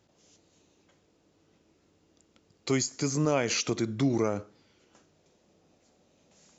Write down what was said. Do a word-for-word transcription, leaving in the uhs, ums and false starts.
то есть ты знаешь что ты дура